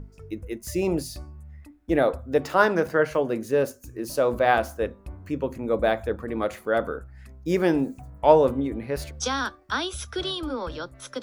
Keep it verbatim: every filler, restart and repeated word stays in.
it, it seems, you know, the time the threshold exists is so vast that people can go back there pretty much forever. Even all of mutant history. じゃあ、アイスクリームをよっつく